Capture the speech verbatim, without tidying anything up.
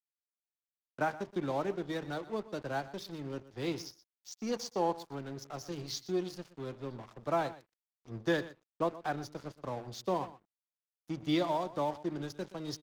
Regter Toulari beweer nou ook dat regters in die Noordwes steeds staatswonings as 'n historiese voordeel mag gebruik, en dit laat ernstige vrae ontstaan. Die D A daag die minister van